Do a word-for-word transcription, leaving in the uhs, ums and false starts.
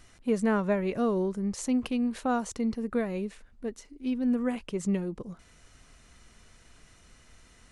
He is now very old and sinking fast into the grave, but even the wreck is noble.